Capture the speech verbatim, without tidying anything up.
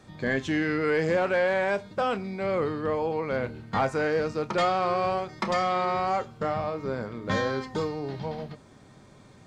Can't you hear that thunder rolling? I say it's a dark cloud rising. Let's go home.